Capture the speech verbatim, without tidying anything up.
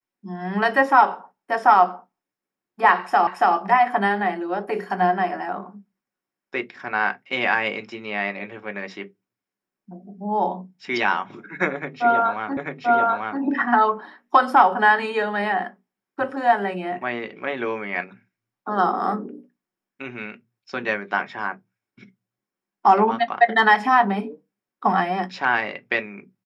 อืมแล้วจะสอบจะสอบอยากสอบสอบได้คณะไหนหรือว่าติดคณะไหนแล้วติดคณะ เอ ไอ Engineer and Entrepreneurship โอ้โหชื่อยาว เออ ชื่อยาวมาก เอ อชื่อยาวมากยาวคนสอบคณะนี้เยอะไหมอ่ะเพื่อนๆอะไรเงี้ยไม่ไม่รู้เหมือนกันอ๋อเหรออือหือส่วนใหญ่เป็นต่างชาติอ๋อโรงเรียนซะมากกว่าเป็นนานาชาติไหมของไอ้อ่ะใช่เป็น